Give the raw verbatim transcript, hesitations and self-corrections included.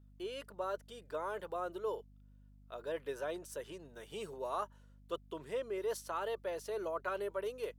एक बात की गांठ बांध लो, अगर डिज़ाइन सही नहीं हुआ तो तुम्हें मेरे सारे पैसे लौटाने पड़ेंगे।